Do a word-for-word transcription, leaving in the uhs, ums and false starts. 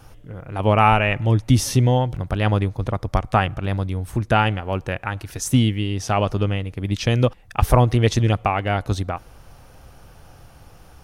eh, lavorare moltissimo, non parliamo di un contratto part-time, parliamo di un full-time, a volte anche festivi, sabato, domenica, vi dicendo, a fronte invece di una paga così bassa.